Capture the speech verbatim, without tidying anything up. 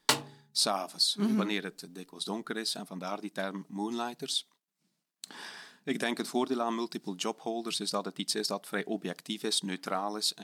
s'avonds, mm-hmm. wanneer het dikwijls donker is. En vandaar die term moonlighters. Ik denk het voordeel aan multiple job holders is dat het iets is dat vrij objectief is, neutraal is